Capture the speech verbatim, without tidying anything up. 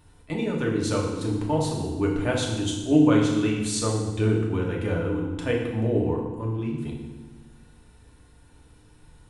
Any other result is impossible, where passengers always leave some dirt where they go and take more on leaving.